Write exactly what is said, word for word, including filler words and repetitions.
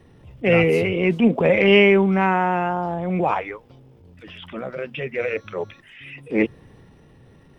E, dunque è, una, è un guaio, una tragedia vera e propria. E,